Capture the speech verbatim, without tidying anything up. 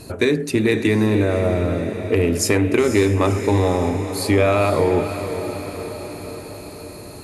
Aparte, Chile tiene la- el centro, que es más como ciudad o